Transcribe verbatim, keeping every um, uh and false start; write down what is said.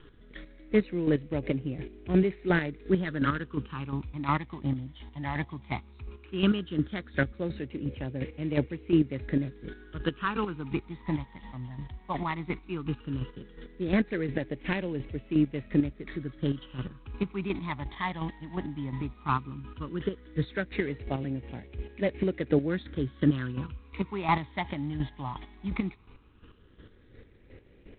This rule is broken here. On this slide, we have an article title, an article image, an article text. The image and text are closer to each other, and they're perceived as connected. But the title is a bit disconnected from them. But why does it feel disconnected? The answer is that the title is perceived as connected to the page header. If we didn't have a title, it wouldn't be a big problem. But with it, the structure is falling apart. Let's look at the worst-case scenario. If we add a second news block, you can...